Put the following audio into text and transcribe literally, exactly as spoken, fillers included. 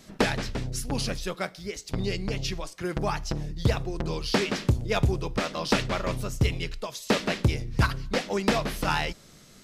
пять. Слушай все как есть, мне нечего скрывать. Я буду жить, я буду продолжать бороться с теми, кто все-таки не уймется.